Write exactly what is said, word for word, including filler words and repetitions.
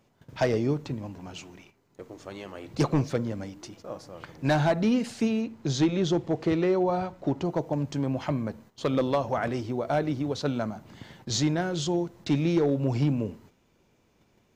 Haya yote ni mambo mazuri ya kumfanyia maiti. Ya kumfanyia maiti. Sawa sawa. Na hadithi zilizopokelewa kutoka kwa Mtume Muhammad sallallahu alayhi wa alihi wa sallama zinazotilia umuhimu